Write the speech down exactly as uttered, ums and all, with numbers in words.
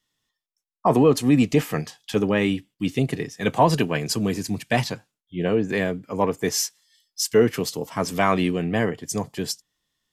oh, the world's really different to the way we think it is, in a positive way. In some ways, it's much better. You know, a lot of this spiritual stuff has value and merit. It's not just